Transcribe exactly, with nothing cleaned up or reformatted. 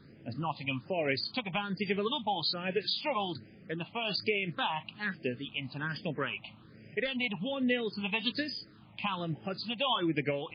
as Nottingham Forest took advantage of a Liverpool side that struggled in the first game back after the international break. It ended one nil to the visitors, Callum Hudson-Odoi with the goal